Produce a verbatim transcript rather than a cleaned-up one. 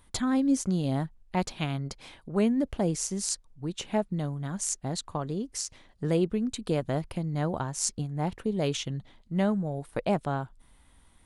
time is near at hand when the places which have known us as colleagues, labouring together, can know us in that relation no more forever.